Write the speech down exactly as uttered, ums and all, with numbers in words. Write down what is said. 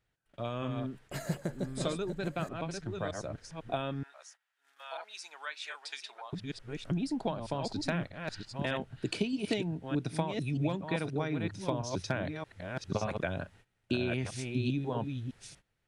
Um, uh, so a little bit about the bus compressor. Um, I'm using a ratio of two to one. I'm using quite a fast attack. Now, the key thing with the fast, you won't get away with the fast attack like that if you are